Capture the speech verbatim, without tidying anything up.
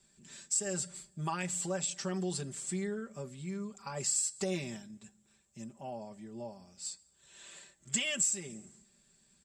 says, my flesh trembles in fear of you. I stand in awe of your laws. Dancing